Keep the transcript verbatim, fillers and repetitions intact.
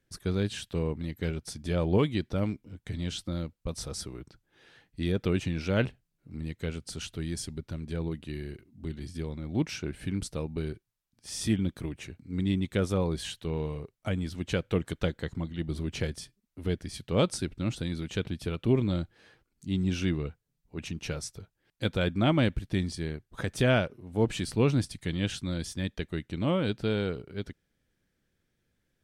сказать, что, мне кажется, диалоги там, конечно, подсасывают. И это очень жаль. Мне кажется, что если бы там диалоги были сделаны лучше, фильм стал бы сильно круче. Мне не казалось, что они звучат только так, как могли бы звучать в этой ситуации, потому что они звучат литературно и неживо очень часто. Это одна моя претензия. Хотя в общей сложности, конечно, снять такое кино, это, это